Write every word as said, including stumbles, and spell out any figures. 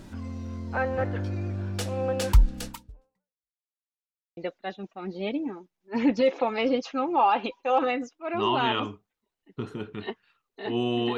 Deu pra juntar um dinheirinho. De fome a gente não morre, pelo menos por uns Não anos. mesmo. O,